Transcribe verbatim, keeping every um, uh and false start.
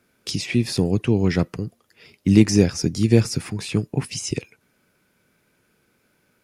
qui suivent son retour au Japon, il exerce diverses fonctions officielles.